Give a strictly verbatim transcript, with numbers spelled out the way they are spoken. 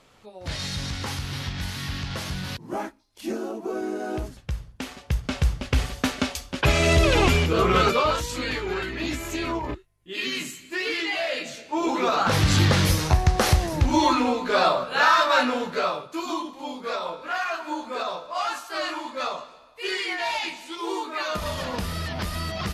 Rock your world. Dobrodošli u emisiju Iz Teenage ugla. Pun ugao, ravan ugao, tup ugao, prav ugao, oštar ugao, Teenage ugao.